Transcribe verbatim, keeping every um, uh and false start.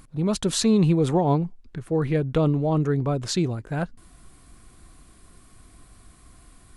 But he must have seen he was wrong before he had done wandering by the sea like that.